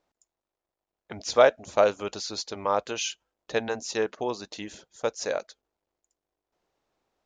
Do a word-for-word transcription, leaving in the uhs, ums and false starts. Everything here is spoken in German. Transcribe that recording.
Im zweiten Fall wird es systematisch, tendenziell positiv, verzerrt.